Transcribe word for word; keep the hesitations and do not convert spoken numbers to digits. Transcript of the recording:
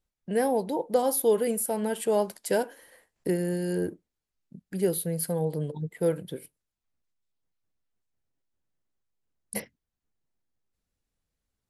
Ne oldu? Daha sonra insanlar çoğaldıkça e, biliyorsun insan olduğundan kördür.